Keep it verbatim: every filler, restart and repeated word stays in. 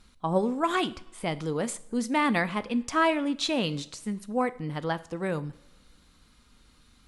"All right," said Louis, whose manner had entirely changed since Wharton had left the room.